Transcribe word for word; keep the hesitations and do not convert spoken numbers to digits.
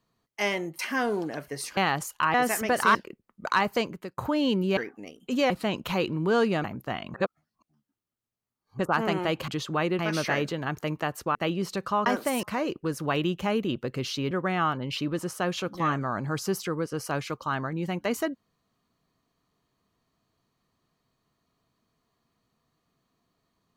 and tone of the scrutiny. Yes, I, Does yes, that make but sense? I, I think the Queen, yeah, scrutiny. yeah, I think Kate and William, same thing. Because I mm. think they just waited came of age, and I think that's why they used to call. I think Kate was Waity Katie because she had around and she was a social climber, yeah. and her sister was a social climber. And you think they said,